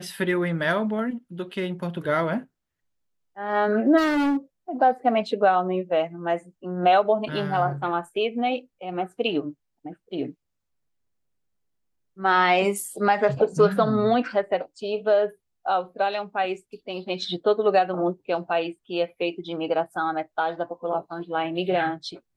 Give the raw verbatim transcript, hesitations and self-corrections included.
frio em Melbourne do que em Portugal, é? Ah, não, é basicamente igual no inverno, mas em Melbourne, em Ah, relação a Sydney, é mais frio, mais frio. Mas, mas as pessoas são hum, muito receptivas. A Austrália é um país que tem gente de todo lugar do mundo, porque é um país que é feito de imigração, a metade da população de lá é imigrante.